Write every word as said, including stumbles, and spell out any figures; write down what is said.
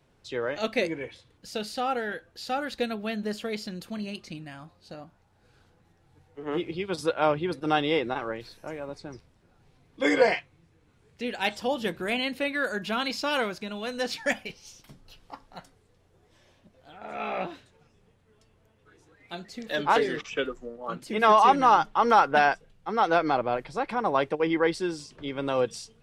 You're right. Okay. Look at this. So Sauter, Sauter's gonna win this race in twenty eighteen now. So. Mm-hmm. He, he was the oh he was the ninety-eight in that race. Oh yeah, that's him. Look at that. Dude, I told you, Grant Enfinger or Johnny Sauter was gonna win this race. uh, I'm too. Enfinger should have won. You know, I'm not. I'm not that. I'm not that mad about it because I kind of like the way he races, even though it's